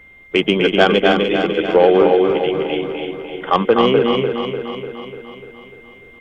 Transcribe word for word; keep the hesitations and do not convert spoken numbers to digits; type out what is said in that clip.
meeting the family, meeting the role, meeting the company.